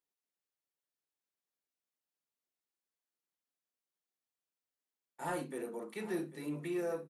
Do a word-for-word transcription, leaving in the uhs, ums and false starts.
Ay, pero ¿por qué te, te impide